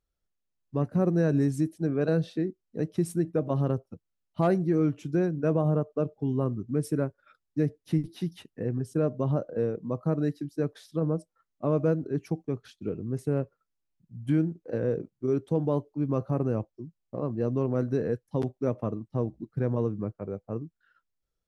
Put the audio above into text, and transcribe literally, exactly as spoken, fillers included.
Makarnaya lezzetini veren şey ya kesinlikle baharatı. Hangi ölçüde ne baharatlar kullandın? Mesela ya kekik e, mesela baha, e, makarnaya kimse yakıştıramaz ama ben e, çok yakıştırıyorum. Mesela dün e, böyle ton balıklı bir makarna yaptım. Tamam mı? Ya normalde e, tavuklu yapardım. Tavuklu kremalı bir makarna yapardım.